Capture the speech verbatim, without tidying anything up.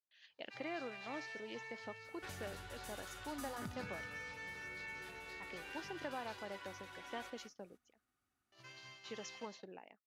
Iar creierul nostru este făcut să, să răspundă la întrebări. Dacă ai pus întrebarea corectă, o să-ți găsească și soluția. Și răspunsul la ea.